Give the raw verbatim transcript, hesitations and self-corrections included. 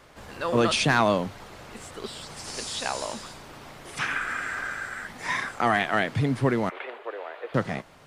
No, or like shallow. It's still it's shallow. All right, all right. Pin forty-one. Pin forty-one. It's okay.